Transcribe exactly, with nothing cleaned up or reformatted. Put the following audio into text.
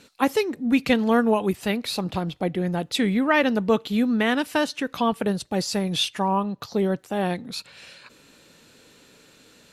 I think we can learn what we think sometimes by doing that too. You write in the book, you manifest your confidence by saying strong, clear things.